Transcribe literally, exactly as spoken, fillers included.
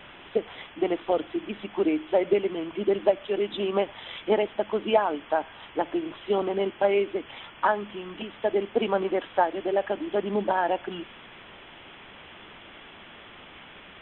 delle forze di sicurezza ed elementi del vecchio regime, e resta così alta la tensione nel paese anche in vista del primo anniversario della caduta di Mubarak.